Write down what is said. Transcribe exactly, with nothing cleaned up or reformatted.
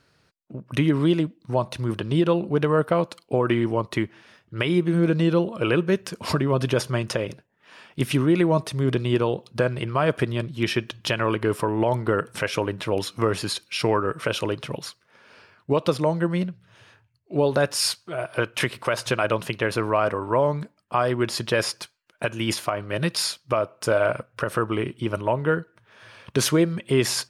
do you really want to move the needle with the workout, or do you want to maybe move the needle a little bit, or do you want to just maintain? If you really want to move the needle, then in my opinion, you should generally go for longer threshold intervals versus shorter threshold intervals. What does longer mean? Well, that's a tricky question. I don't think there's a right or wrong. I would suggest at least five minutes, but uh, preferably even longer. The swim is